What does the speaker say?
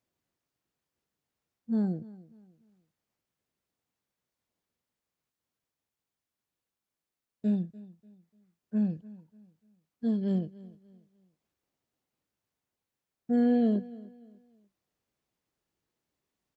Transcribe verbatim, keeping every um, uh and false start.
うん。うん。うん。うんうん。うーん。